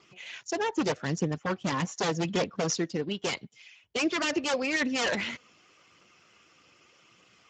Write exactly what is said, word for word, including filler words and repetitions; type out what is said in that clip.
So that's a difference in the forecast as we get closer to the weekend. Things are about to get weird here.